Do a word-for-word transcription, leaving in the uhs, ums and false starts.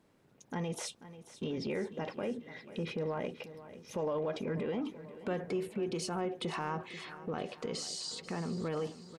And it's easier that way if you like follow what you're doing. But if you decide to have like this kind of really